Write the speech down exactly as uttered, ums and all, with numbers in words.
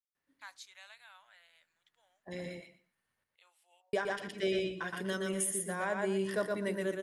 Catira é legal, é muito bom. É. Eu vou. E aqui tem, aqui na minha cidade, Campina Grande